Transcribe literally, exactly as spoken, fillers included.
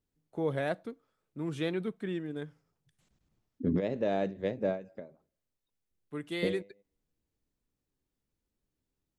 correto num gênio do crime, né? Verdade, verdade, cara. Porque ele, É,